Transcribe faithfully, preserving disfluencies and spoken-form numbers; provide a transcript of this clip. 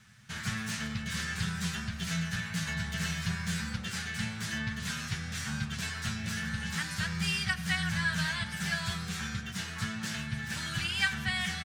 Ens van dir de fer una versió, volíem fer